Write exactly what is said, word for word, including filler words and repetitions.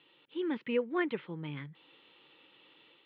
He must be a wonderful man.